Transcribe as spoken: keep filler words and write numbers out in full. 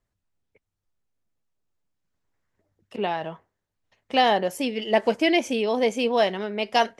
Claro. Claro, sí, la cuestión es si vos decís, bueno, me, me can-